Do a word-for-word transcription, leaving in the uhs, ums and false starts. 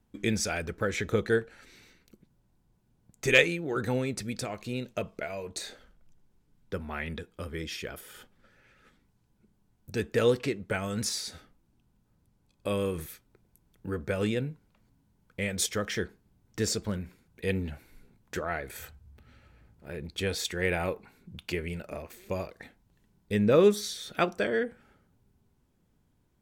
inside the pressure cooker. Today, we're going to be talking about the mind of a chef. The delicate balance of rebellion and structure, discipline and drive, and just straight out giving a fuck. And those out there,